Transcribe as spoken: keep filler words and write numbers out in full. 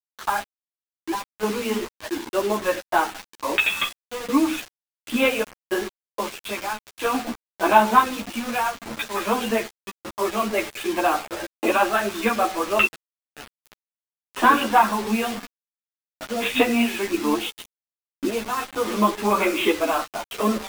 nadzoruje domowe ptactwo. Róż piejąc ostrzegawczą razami pióra porządek, porządek przywraca. Razami dzioba porządek. Sam zachowując wstrzemięźliwość, nie warto z motłochem się wracać. On